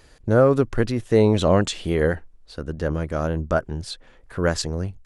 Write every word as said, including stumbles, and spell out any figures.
"No, the pretty things aren't here," said the demigod in buttons, caressingly.